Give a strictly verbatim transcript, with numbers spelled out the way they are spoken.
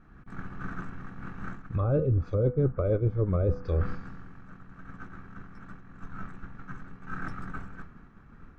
Mal in Folge bayerischer Meister.